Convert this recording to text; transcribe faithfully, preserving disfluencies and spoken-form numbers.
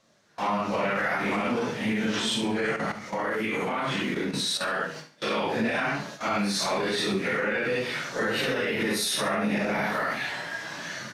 on whatever app you want to put, and you can just move it around. Or if you want to, you can start to open the app, uninstall it to get rid of it, or kill it if it's running in the background.